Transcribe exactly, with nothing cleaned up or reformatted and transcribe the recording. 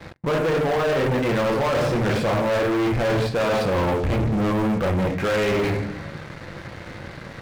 But they've already, you know, a lot of singer-songwriter type stuff, so Pink Moon by Nick Drake,